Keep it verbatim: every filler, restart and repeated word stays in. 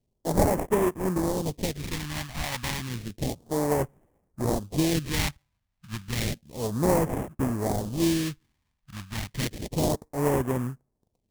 Ohio State, Indiana, Texas A and M, Alabama is your top four. You have Georgia, you got Ole Miss, B Y U, you got Texas Tech, Oregon,